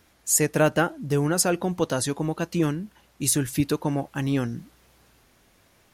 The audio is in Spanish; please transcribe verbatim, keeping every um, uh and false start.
Se trata de una sal con potasio como catión y sulfito como anión.